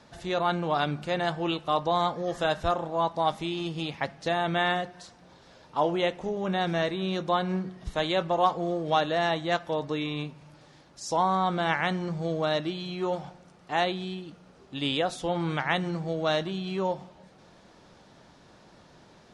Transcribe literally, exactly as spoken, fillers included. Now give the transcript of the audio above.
كافرا وأمكنه القضاء ففرط فيه حتى مات، أو يكون مريضا فيبرأ ولا يقضي، صام عنه وليه أي ليصم عنه وليه